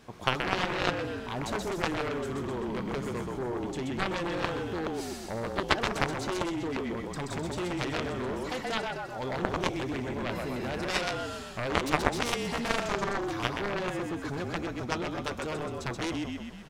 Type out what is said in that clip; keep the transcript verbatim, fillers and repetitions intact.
과거에는 안철수 관련 주로도 엮였었고, 이제 이번에는 또, 어, 또 다른 정치, 또 정치 관련으로 살짝 언급이 되고 있는 것 같습니다. 하지만 어, 이 정치 패널적으로 과거에서도 강력하게 부각을 받았던 적이